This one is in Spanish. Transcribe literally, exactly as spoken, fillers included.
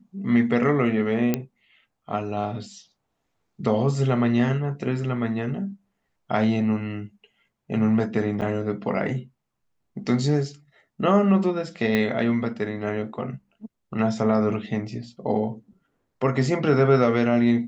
Mi perro lo llevé a las dos de la mañana, tres de la mañana, ahí en un, en un veterinario de por ahí. Entonces, no, no dudes que hay un veterinario con una sala de urgencias o porque siempre debe de haber alguien